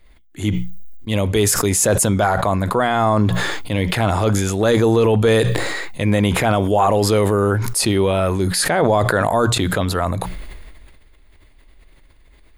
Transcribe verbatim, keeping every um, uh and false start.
he, you know, basically sets him back on the ground. You know, he kind of hugs his leg a little bit, and then he kind of waddles over to uh, Luke Skywalker, and R two comes around the corner.